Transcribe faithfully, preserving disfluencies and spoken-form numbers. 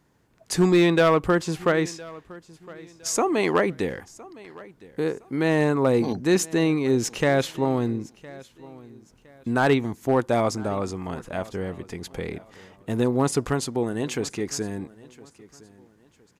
Two million dollar purchase price. Some ain't right there. Uh, man, like oh. this thing is cash flowing not even four thousand dollars a month after everything's paid. And then once the principal and interest kicks in,